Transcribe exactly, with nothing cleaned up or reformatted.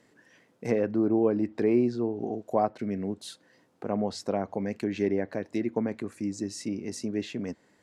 é, durou ali três ou, ou quatro minutos para mostrar como é que eu gerei a carteira e como é que eu fiz esse, esse investimento.